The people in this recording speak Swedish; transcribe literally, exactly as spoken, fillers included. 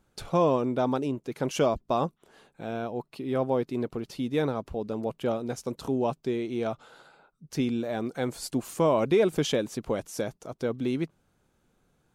hörn där man inte kan köpa. Eh, och jag har varit inne på det tidigare i den här podden, vart jag nästan tror att det är till en, en stor fördel för Chelsea på ett sätt. Att det har blivit